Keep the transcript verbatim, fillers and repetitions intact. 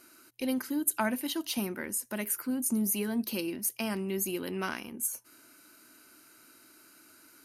It includes artificial chambers but excludes New Zealand caves and New Zealand mines.